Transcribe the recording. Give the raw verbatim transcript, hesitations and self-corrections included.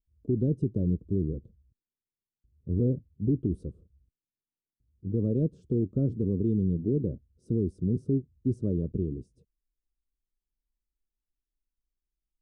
Куда «Титаник» плывет? В. Бутусов. Говорят, что у каждого времени года свой смысл и своя прелесть.